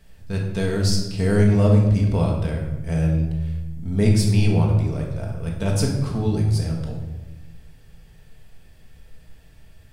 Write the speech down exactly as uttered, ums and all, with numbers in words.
that there's caring, loving people out there, and makes me want to be like that. Like, that's a cool example.